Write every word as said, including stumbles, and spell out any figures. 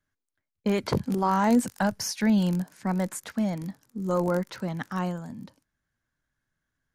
It lies upstream from its twin, Lower Twin Island.